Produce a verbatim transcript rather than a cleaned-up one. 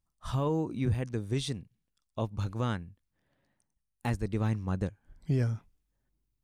how you had the vision of Bhagwan as the Divine Mother. Yeah.